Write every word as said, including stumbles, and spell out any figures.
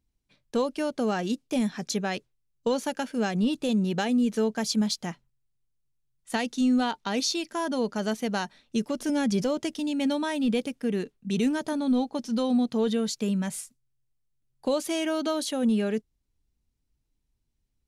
東京都は いってんはちばい、大阪府は にてんにばいに増加しました。最近は アイシー カードをかざせば遺骨が自動的に目の前に出てくるビル型の納骨堂も登場しています。厚生労働省による